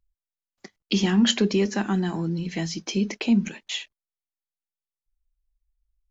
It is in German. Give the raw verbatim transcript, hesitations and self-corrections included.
Young studierte an der Universität Cambridge.